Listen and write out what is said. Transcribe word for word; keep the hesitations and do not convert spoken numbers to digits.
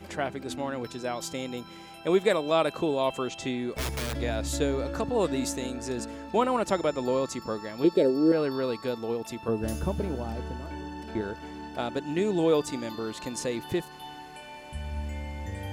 traffic this morning, which is outstanding. And we've got a lot of cool offers to our guests. So a couple of these things is, one, I want to talk about the loyalty program. We've got a really, really good loyalty program company-wide, so not here, uh, but new loyalty members can save fifty